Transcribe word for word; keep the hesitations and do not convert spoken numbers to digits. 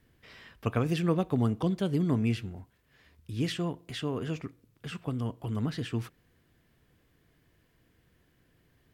Porque a veces uno va como en contra de uno mismo. Y eso, eso, eso es, eso es cuando, cuando más se sufre.